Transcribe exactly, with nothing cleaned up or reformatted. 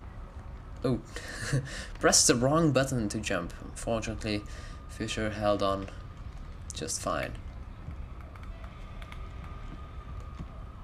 Oh, pressed the wrong button to jump. Unfortunately, Fisher held on just fine.